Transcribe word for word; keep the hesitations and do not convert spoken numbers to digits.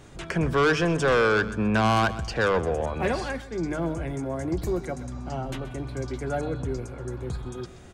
Conversions are not terrible on this. I don't actually know anymore. I need to look up, uh, look into it because I would do a reverse conversion.